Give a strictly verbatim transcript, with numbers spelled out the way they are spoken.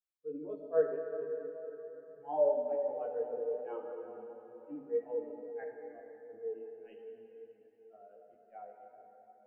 for the most part, it's just small micro libraries that we write down that then integrate all of this Action Software Assembly and I P uh, A P I into